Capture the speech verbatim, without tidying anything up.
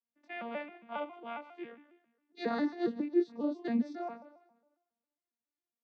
tail end of last year. Just as we discussed in the